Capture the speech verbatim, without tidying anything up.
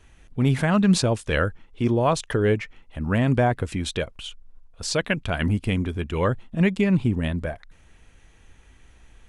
When he found himself there, he lost courage and ran back a few steps. A second time he came to the door, and again he ran back.